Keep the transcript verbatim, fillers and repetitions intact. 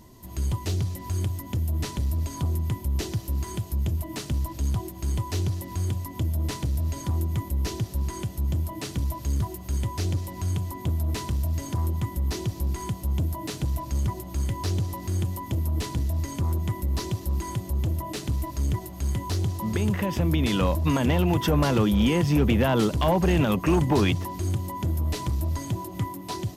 Benja San Vinilo, Manel Mucho Malo i Ezio Vidal obren el Club vuit.